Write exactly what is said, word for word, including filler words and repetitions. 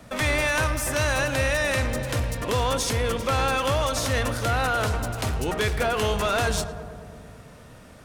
ראש עיר בראש שלך ובקרוב אש